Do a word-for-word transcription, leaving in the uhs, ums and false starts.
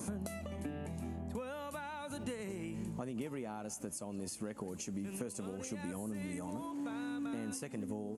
twelve hours a day. I think every artist that's on this record should be, first of all, should be honoured and be honoured, and second of all,